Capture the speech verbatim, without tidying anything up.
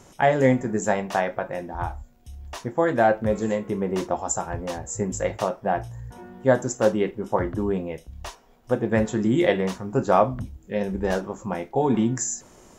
I learned to design type at ENDHA. Before that, medyo na-intimidate ako sa kanya since I thought that you had to study it before doing it. But eventually, I learned from the job, and with the help of my colleagues,